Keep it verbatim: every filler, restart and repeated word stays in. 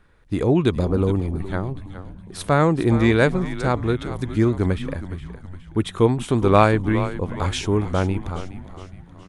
The older Babylonian account is found in the eleventh tablet of the Gilgamesh epic, which comes from the library of Ashur-bani-pal.